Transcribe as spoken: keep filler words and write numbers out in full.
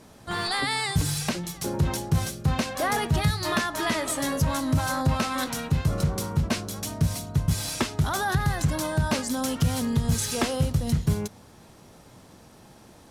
Gotta count my blessings one by one. All the highs come with lows, no we can't escape it.